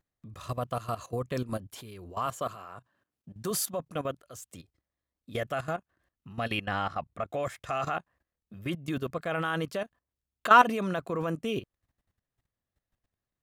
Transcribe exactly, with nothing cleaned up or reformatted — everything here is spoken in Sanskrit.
भवतः होटेल्मध्ये वासः दुःस्वप्नवत् अस्ति, यतः मलिनाः प्रकोष्ठाः, विद्युदुपकरणानि च कार्यं न कुर्वन्ति।